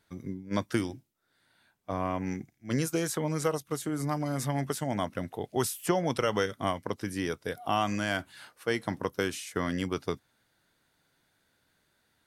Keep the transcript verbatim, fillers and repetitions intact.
на тил. Мені здається, вони зараз працюють з нами саме по цьому напрямку. Ось цьому треба протидіяти, а не фейкам про те, що нібито